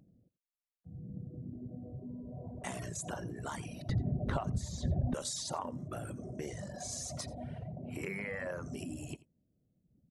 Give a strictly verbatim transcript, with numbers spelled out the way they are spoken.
As the light cuts the somber mist, hear me